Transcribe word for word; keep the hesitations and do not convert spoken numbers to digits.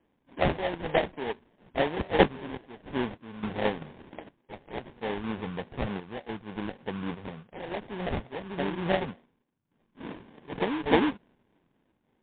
And then we like to, every eligibility of kids to leave home. That's for a reason, the family, what age would you let them leave home? Hey, let's leave home. When do you leave home?